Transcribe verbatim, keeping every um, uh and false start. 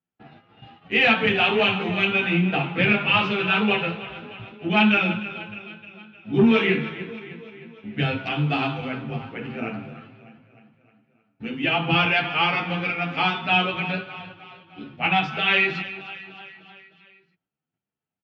ඒ අපේ දරුවන්ට උගන්වන හින්දා පෙර පාසල දරුවන්ට උගන්වන ගුරුවරියට රුපියල් පන්දාහක වැඩි කරන්න. මේ ව්‍යාපාරයක් ආරම්භ කරන කාන්තාවකට පනස් දායක